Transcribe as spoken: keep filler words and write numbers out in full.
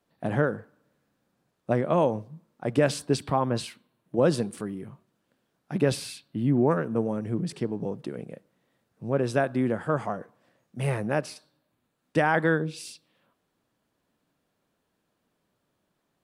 at her. Like, oh, I guess this promise wasn't for you. I guess you weren't the one who was capable of doing it. And what does that do to her heart? Man, that's daggers